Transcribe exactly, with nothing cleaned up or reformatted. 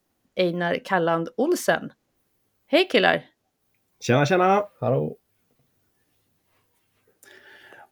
Einar Kalland Olsen. Hej killar! Tjena, tjena! Hallå!